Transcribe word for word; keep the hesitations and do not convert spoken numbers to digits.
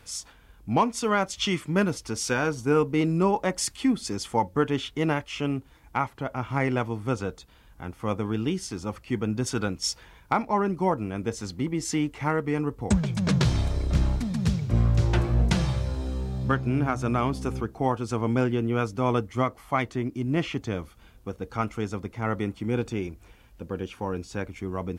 Montserrat's chief minister says there'll be no excuses for British inaction after a high-level visit and further releases of Cuban dissidents. I'm Oren Gordon, and this is B B C Caribbean Report. Britain has announced a three-quarters of a million U S dollar drug-fighting initiative with the countries of the Caribbean community. The British Foreign Secretary Robin